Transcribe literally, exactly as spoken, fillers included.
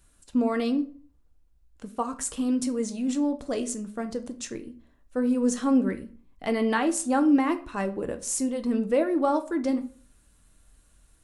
Next morning, the fox came to his usual place in front of the tree, for he was hungry, and a nice young magpie would have suited him very well for dinner.